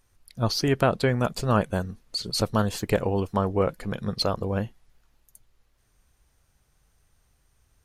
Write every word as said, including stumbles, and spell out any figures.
I'll see about doing that tonight then, since I've managed to get all of my work commitments out the way.